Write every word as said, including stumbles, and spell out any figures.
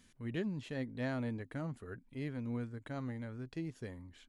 We didn't shake down into comfort, even with the coming of the tea things.